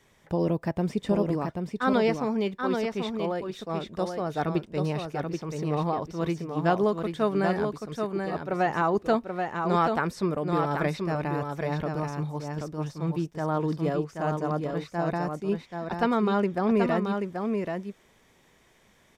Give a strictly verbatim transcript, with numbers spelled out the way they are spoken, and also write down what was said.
Pol roka, tam si čo Pol robila? Tam si čo Áno, robila? ja som hneď po vysokej škole išla doslova zarobiť peniažky, aby som si mohla otvoriť divadlo kočovné, aby som si kúpila prvé auto. No a tam som robila v reštauráciách, robila som hostesku, že som vítala ľudia, usádzala do reštaurácií. A tam ma mali veľmi radi.